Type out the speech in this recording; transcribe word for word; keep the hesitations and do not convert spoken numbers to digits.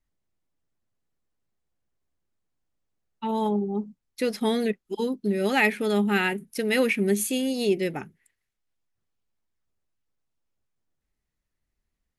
哦，就从旅游旅游来说的话，就没有什么新意，对吧？